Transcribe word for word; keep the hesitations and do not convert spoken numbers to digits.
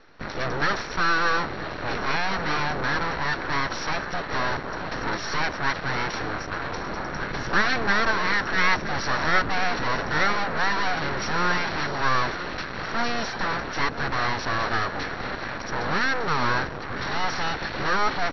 It must follow the A M A Model Aircraft Safety Act for safe recreation flying. Flying model aircraft is a hobby that I really enjoy and love. Please don't jeopardize our hobby. To learn more, visit